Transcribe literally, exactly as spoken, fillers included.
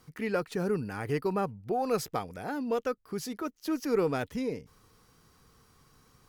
बिक्री लक्ष्यहरू नाघेकोमा बोनस पाउँदा म त खुसीको चुचुरोमा थिएँ।